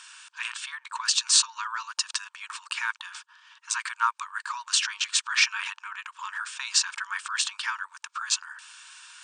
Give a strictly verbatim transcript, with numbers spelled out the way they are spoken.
I had feared to question Sola relative to the beautiful captive, as I could not but recall the strange expression I had noted upon her face after my first encounter with the prisoner.